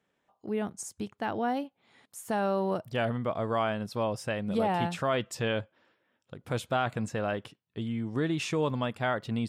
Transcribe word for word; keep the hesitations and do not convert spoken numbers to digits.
we don't speak that way. So yeah, I remember Orion as well saying that yeah. like he tried to like push back and say like, are you really sure that my character needs